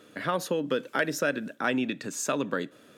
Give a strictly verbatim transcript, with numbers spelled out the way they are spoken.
household, but I decided I needed to celebrate